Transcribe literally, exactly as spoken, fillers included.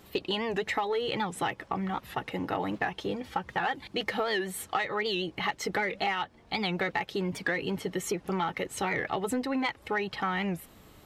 fit in the trolley, and I was like, I'm not fucking going back in, fuck that, because I already had to go out and then go back in to go into the supermarket, so I wasn't doing that three times.